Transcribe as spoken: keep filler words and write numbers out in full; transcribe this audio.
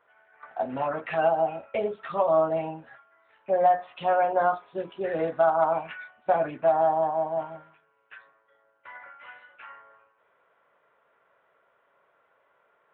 America is calling. Let's care enough to give our very best.